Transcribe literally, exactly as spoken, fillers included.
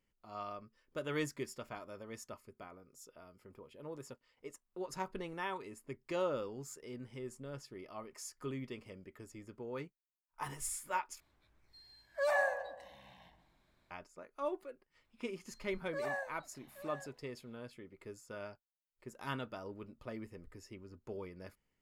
Um, but there is good stuff out there. There is stuff with balance um, for him to watch, and all this stuff. It's what's happening now is the girls in his nursery are excluding him because he's a boy, and it's that's. It's like, oh, but he just came home in absolute floods of tears from nursery because uh, because Annabelle wouldn't play with him because he was a boy, and they're